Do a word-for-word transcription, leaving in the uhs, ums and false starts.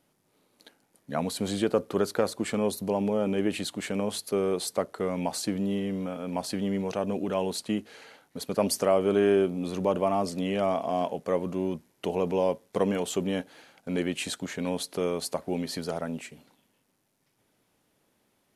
Já musím říct, že ta turecká zkušenost byla moje největší zkušenost s tak masivním, masivní mimořádnou událostí. My jsme tam strávili zhruba dvanáct dní a, a opravdu tohle byla pro mě osobně největší zkušenost s takovou misí v zahraničí.